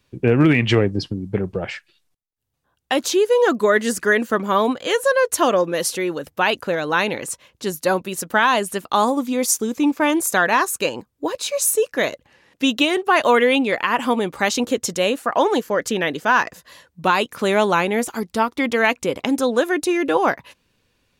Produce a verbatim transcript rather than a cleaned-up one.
I really enjoyed this movie, Bitter Brush. Achieving a gorgeous grin from home isn't a total mystery with Bite Clear aligners. Just don't be surprised if all of your sleuthing friends start asking, what's your secret? Begin by ordering your at-home impression kit today for only fourteen ninety-five dollars. Bite Clear aligners are doctor-directed and delivered to your door.